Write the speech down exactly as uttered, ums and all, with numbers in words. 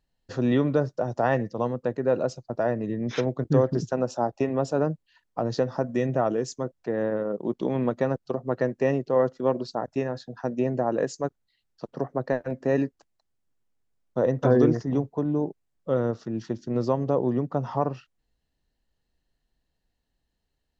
في اليوم ده هت- هتعاني، طالما انت كده للأسف هتعاني، لأن انت ممكن تقعد تستنى ساعتين مثلا علشان حد ينده على اسمك، آه، وتقوم من مكانك تروح مكان تاني تقعد فيه برضه ساعتين عشان حد ينده على اسمك، فتروح مكان تالت. فانت ايوه فضلت اليوم فاهم. كله آه، في ال- في في النظام ده، واليوم كان حر.